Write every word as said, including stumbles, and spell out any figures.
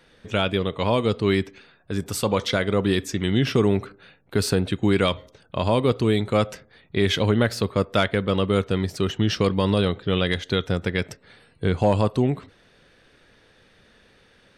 rádiónak a hallgatóit. Ez itt a Szabadság rabjai című műsorunk. Köszöntjük újra a hallgatóinkat, és ahogy megszokhatták, ebben a börtönmissziós műsorban nagyon különleges történeteket hallhatunk.